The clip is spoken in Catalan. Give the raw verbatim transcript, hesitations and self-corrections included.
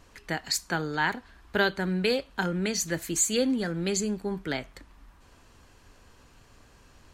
objecte estel·lar, però també el més deficient i el més incomplet.